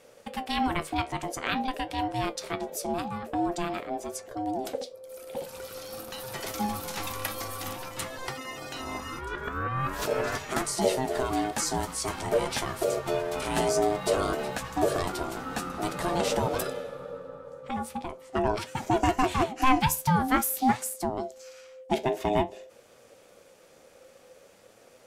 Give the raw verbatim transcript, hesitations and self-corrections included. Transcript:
Lecker Game oder vielleicht wird uns ein Lecker Game, wer traditionelle und moderne Ansätze kombiniert. Herzlich willkommen zur Zepterwirtschaft. Käse, Talk, Buchhaltung mit Conny Stauber. Hallo Philipp. Hallo. Wer bist du? Was machst du? Ich bin Philipp.